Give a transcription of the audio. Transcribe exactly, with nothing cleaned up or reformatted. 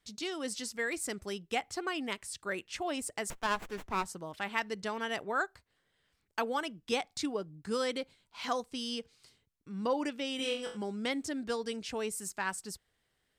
to do is just very simply get to my next great choice as fast as possible. If I had the donut at work, I want to get to a good, healthy, motivating, momentum building choice as fast as possible.